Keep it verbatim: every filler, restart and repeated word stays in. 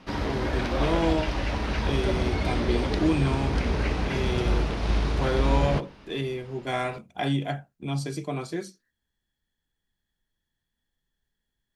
Entiendo, eh, también uno, eh, puedo eh, jugar, hay, ah, no sé si conoces